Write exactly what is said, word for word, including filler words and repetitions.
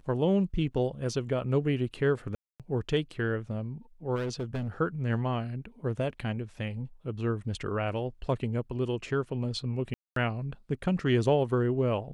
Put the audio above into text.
or lone people as have got nobody to care for them or take care of them, or as have been hurt in their mind, or that kind of thing, observed Mister Rattle, plucking up a little cheerfulness and looking around. The country is all very well,